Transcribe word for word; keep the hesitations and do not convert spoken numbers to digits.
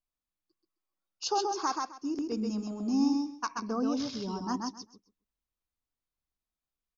چون تبدیل به نمونه اعلای خیانت بود.